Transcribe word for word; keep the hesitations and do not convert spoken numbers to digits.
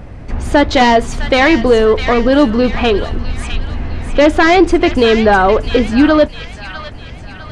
such as fairy blue or little blue penguins. Their scientific name, though, is Eucalyptus